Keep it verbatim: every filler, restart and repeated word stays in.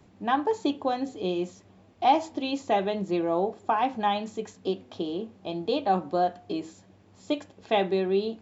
Number sequence is S three seven zero five nine six eight K and date of birth is sixth February